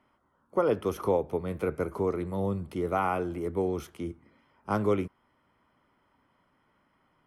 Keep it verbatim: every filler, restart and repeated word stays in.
Qual è il tuo scopo mentre percorri monti e valli e boschi, angoli